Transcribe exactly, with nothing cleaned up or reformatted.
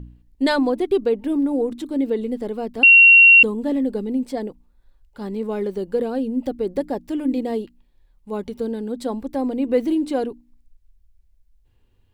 నా మొదటి బెడ్రూమ్ను ఊడ్చుకొని వెళ్ళిన తర్వాత దొంగలను గమనించాను, కానీ వాళ్ళ దగ్గర ఇంత పెద్ద కత్తులుండినాయి. వాటితో నన్ను చంపుతామని బెదిరించారు.